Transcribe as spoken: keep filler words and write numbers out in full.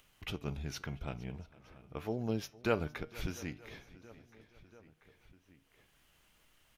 than his companion, of almost delicate physique.